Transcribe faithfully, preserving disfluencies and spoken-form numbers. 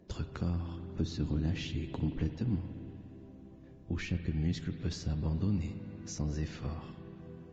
Votre corps peut se relâcher complètement, où chaque muscle peut s'abandonner sans effort.